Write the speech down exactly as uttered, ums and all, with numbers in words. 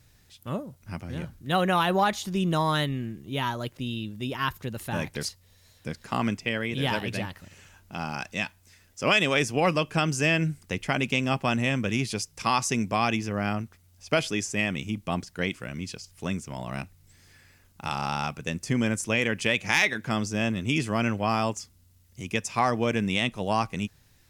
Oh, how about yeah. you? No, no, I watched the non, yeah, like the the after the fact. Like there's, there's commentary, there's yeah, everything. Exactly. Uh, yeah. So, anyways, Wardlow comes in. They try to gang up on him, but he's just tossing bodies around. Especially Sammy, he bumps great for him. He just flings them all around. Uh, but then two minutes later, Jake Hager comes in and he's running wild. He gets Harwood in the ankle lock and he